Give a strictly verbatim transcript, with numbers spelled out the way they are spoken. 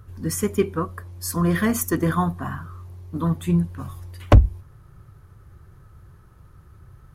de cette époque sont les restes des remparts, dont une porte.